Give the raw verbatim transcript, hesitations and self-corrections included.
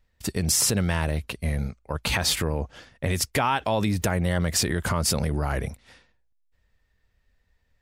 and cinematic and orchestral, and it's got all these dynamics that you're constantly riding.